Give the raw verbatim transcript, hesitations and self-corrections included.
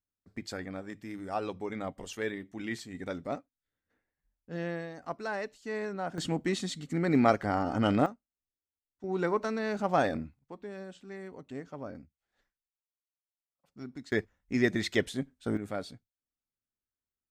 πίτσα για να δει τι άλλο μπορεί να προσφέρει, πουλήσει κτλ. Ε, απλά έτυχε να χρησιμοποιήσει συγκεκριμένη μάρκα ανανά που λεγόταν Hawaiian. Οπότε σου λέει, οκ, okay, Hawaiian. Αυτό δεν υπήρξε ιδιαίτερη σκέψη σε αυτή τη φάση.